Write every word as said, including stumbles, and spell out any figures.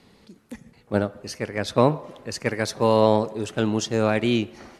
Bueno, eskerrik asko, eskerrik asko Euskal Museoari